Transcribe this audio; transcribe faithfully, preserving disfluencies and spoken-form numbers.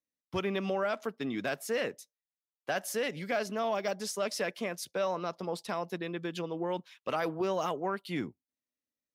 putting in more effort than you. That's it. That's it. You guys know I got dyslexia. I can't spell. I'm not the most talented individual in the world, but I will outwork you.